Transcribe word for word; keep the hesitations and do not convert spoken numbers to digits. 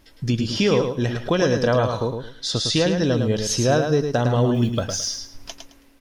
Dirigió la Escuela de Trabajo Social de la Universidad de Tamaulipas.